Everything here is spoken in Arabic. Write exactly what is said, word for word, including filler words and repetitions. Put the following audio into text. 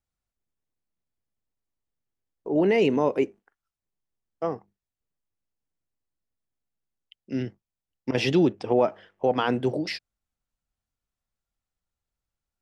ونايم اه إيه، اه. مم. مشدود هو. هو ما عندهوش.